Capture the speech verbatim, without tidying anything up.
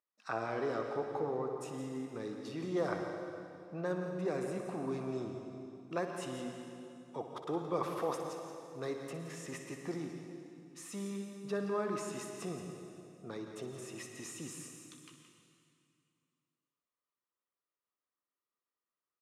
ààrẹ àkọ́kọ́ ti nàìjíríà nnamdi azikiwe ní láti october first nineteen sixty three sí january sixteen nineteen sixty six.